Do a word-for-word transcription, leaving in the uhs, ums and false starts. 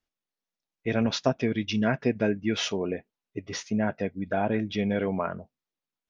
Erano state originate dal dio Sole e destinate a guidare il genere umano.